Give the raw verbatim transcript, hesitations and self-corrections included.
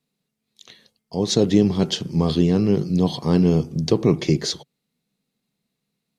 Außerdem hat Marianne noch eine Doppelkeksrolle.